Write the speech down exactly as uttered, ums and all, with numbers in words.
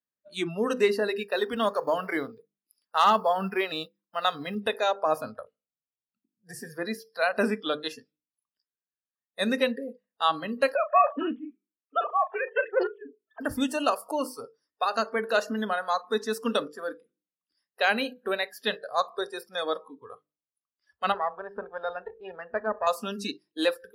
ఈ మూడు దేశాలకి కలిపిన ఒక బౌండరీ ఉంది. ఆ బౌండరీని మనం మింటకా పాస్ అంటాం. This is very strategic location. ఎందుకంటే ఆ మింటకా పాస్ అంటే ఫ్యూచర్లో అఫ్ కోర్స్ పాక్ ఆక్యుపైడ్ కాశ్మీర్ని మనం ఆక్యుపై చేసుకుంటాం చివరికి, కానీ టు అన్ ఎక్స్టెంట్ ఆక్యుపై చేసుకునే వరకు కూడా మనం ఆఫ్ఘనిస్తాన్కి వెళ్ళాలంటే ఈ మింటకా పాస్ నుంచి లెఫ్ట్